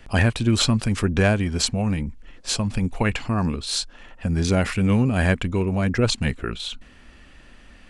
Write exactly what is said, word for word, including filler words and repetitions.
I had to do something for Daddy this morning, something quite harmless, and this afternoon I had to go to my dressmaker's.